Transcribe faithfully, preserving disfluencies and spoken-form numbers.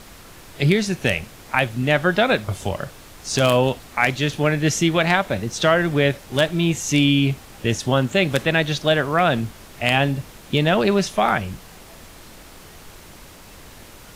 Here's the thing. I've never done it before. So I just wanted to see what happened. It started with, let me see this one thing. But then I just let it run. And, you know, it was fine.